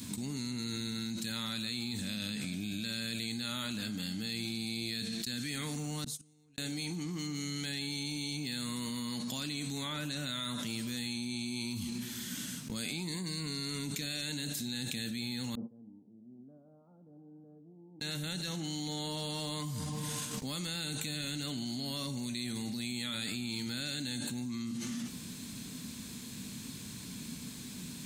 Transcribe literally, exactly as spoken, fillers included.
كنت عليها إلا لنعلم من يتبع الرسول ممن ينقلب على عقبيه وإن كانت لكبيرة هدى الله وما كان الله ليضيع إيمانكم